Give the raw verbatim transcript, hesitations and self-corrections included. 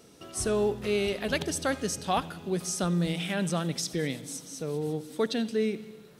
So uh, I'd like to start this talk with some uh, hands-on experience. So fortunately,